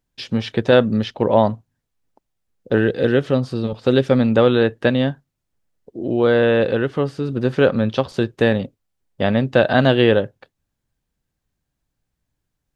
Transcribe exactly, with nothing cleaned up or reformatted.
مش مش كتاب، مش قرآن. الريفرنسز مختلفة من دولة للتانية، والريفرنسز بتفرق من شخص للتاني. يعني انت انا غيرك.